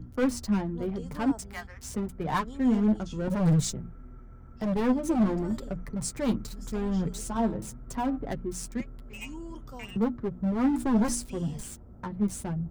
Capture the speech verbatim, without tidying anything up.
First time they had come together since the afternoon of revolution, and there was a moment of constraint during which Silas tugged at his streaked beard and looked with mournful wistfulness at his son.